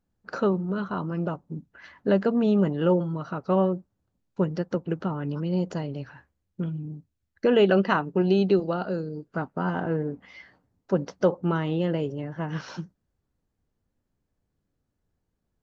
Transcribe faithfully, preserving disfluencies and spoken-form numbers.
ครึ้มอะค่ะมันแบบแล้วก็มีเหมือนลมอะค่ะก็ฝนจะตกหรือเปล่าอันนี้ไม่แน่ใจเลยค่ะอืมก็เลยลองถามคุณลี่ดูว่าเออแบบว่าเออฝนจะตกไหมอะไรอย่างเงี้ยค่ะ